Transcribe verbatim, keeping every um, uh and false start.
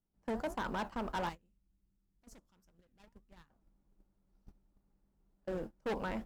เธอก็สามารถทำอะไรประสบความสำเร็จได้ทุกอย่างเออถูกไหม